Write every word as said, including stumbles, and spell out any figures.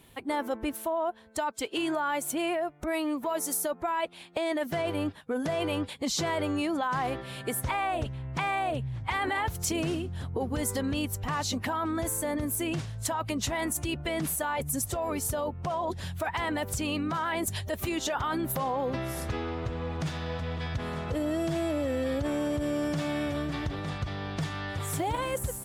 like never before. Doctor Eli's here, bringing voices so bright, innovating, relating, and shedding you light. It's A A M F T, where wisdom meets passion. Come listen and see, talking trends, deep insights, and stories so bold. For M F T minds, the future unfolds. Ooh.